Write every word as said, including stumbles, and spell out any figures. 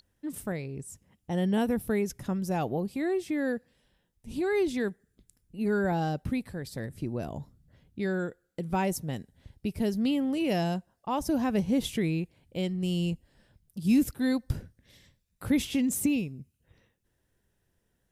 phrase and another phrase comes out. Well, here's your, here is your, your uh, precursor, if you will, your advisement, because me and Leah also have a history in the youth group Christian scene.